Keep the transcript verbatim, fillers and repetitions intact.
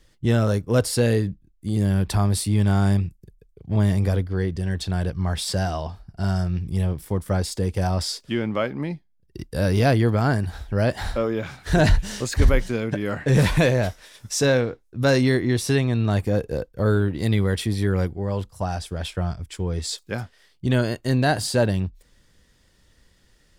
you know, like let's say, you know, Thomas, you and I went and got a great dinner tonight at Marcel, um, you know, Fort Fries Steakhouse. You inviting me? Uh, yeah, you're buying, right? Oh yeah. Let's go back to O D R. yeah, yeah. So, but you're you're sitting in like a, a or anywhere, choose your like world class restaurant of choice. Yeah. You know, in, in that setting,